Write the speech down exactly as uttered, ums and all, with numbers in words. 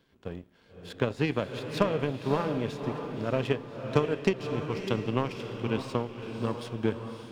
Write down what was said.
tutaj wskazywać, co ewentualnie z tych na razie teoretycznych oszczędności, które są na obsługę